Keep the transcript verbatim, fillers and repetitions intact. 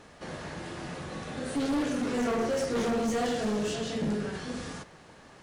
Pour finir, je vous présenterai ce que j'envisage comme recherche ethnographique.